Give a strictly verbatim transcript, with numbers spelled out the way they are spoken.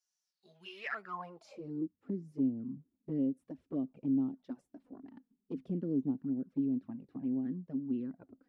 we are going to presume that it's the book and not just the format. If Kindle is not going to work for you in twenty twenty-one, then we are hypocrites.